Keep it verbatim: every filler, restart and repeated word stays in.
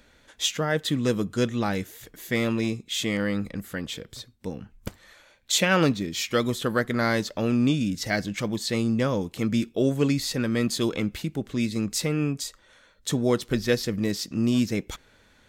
Strive to live a good life, family, sharing, and friendships. Boom. Challenges, struggles to recognize own needs, has a trouble saying no, can be overly sentimental and people-pleasing, tends towards possessiveness, needs a